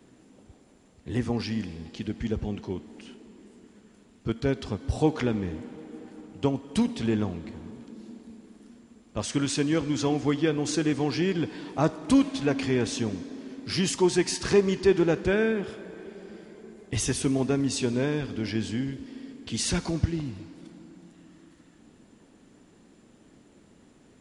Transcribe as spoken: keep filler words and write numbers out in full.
L'Évangile qui, depuis la Pentecôte, peut être proclamé dans toutes les langues. Parce que le Seigneur nous a envoyé annoncer l'Évangile à toute la création, jusqu'aux extrémités de la terre. Et c'est ce mandat missionnaire de Jésus qui s'accomplit.